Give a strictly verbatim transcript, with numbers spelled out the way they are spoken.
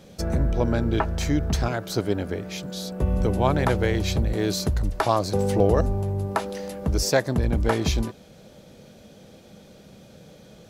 Implemented two types of innovations. The one innovation is a composite floor. The second innovation